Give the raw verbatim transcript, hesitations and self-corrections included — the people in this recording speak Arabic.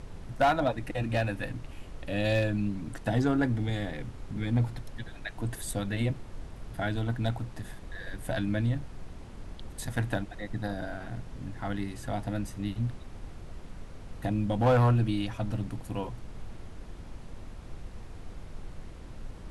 بتاعنا بعد كده رجعنا تاني. آم، كنت عايز اقول لك بما بما انك كنت بتتكلم انك كنت في السعوديه، فعايز اقول لك ان انا كنت في, في المانيا. سافرت المانيا كده من حوالي سبع ثمان سنين. كان بابايا هو اللي بيحضر الدكتوراه.